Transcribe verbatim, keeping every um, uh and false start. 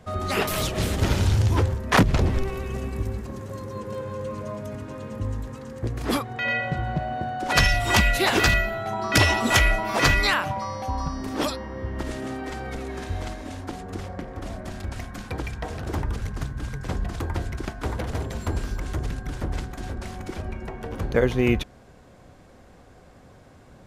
There's the